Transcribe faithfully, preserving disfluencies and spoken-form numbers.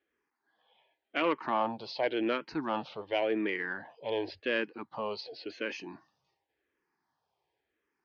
Alarcon decided not to run for Valley mayor and instead opposed secession.